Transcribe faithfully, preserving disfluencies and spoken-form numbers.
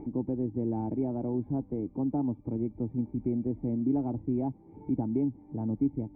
COPE desde la Ría de Arousa te contamos proyectos incipientes en Vilagarcía y también la noticia